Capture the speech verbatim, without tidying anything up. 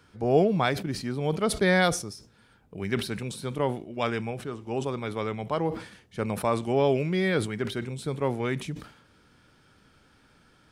Bom, mas precisam outras peças. O Inter precisa de um centroavante. O alemão fez gols, mas o alemão parou. Já não faz gol há um mês. O Inter precisa de um centroavante